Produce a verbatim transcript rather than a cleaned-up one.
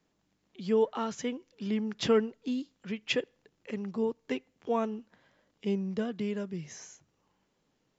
Yeo Ah Seng, Lim Cherng Yih Richard and Goh Teck Phuan in the database